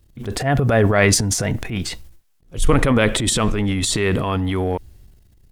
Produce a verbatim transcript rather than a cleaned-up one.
the Tampa Bay Rays and Saint Pete. I just want to come back to something you said on your